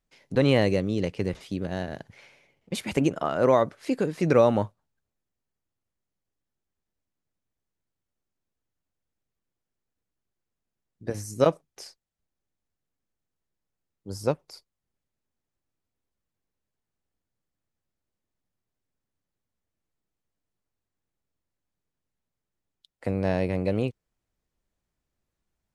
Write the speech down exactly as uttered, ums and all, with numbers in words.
دنيا جميلة كده، في بقى مش محتاجين آه، رعب، في في دراما. بالظبط. بالظبط. كان كان جميل.